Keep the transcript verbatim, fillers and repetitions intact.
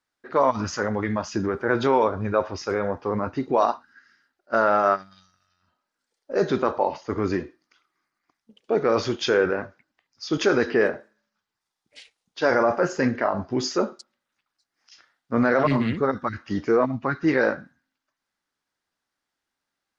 cose, saremo rimasti due o tre giorni, dopo saremo tornati qua, eh, e tutto a posto così. Poi cosa succede? Succede che c'era la festa in campus, non eravamo Mhm. ancora partiti, dovevamo partire